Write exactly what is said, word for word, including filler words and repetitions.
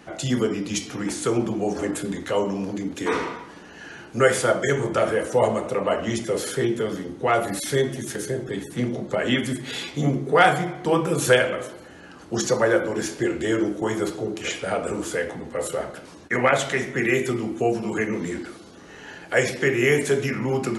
ativa de destruição do movimento sindical no mundo inteiro. Nós sabemos das reformas trabalhistas feitas em quase cento e sessenta e cinco países, em quase todas elas os trabalhadores perderam coisas conquistadas no século passado. Eu acho que a experiência do povo do Reino Unido, a experiência de luta